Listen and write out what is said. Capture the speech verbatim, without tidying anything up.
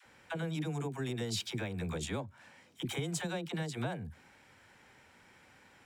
하는 이름으로 불리는 시기가 있는 거죠. 이 개인차가 있긴 하지만